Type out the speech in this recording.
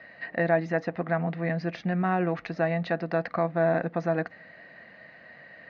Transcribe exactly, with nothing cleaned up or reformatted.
realizacja programu Dwujęzyczny Maluch, czy zajęcia dodatkowe pozalekcyjne.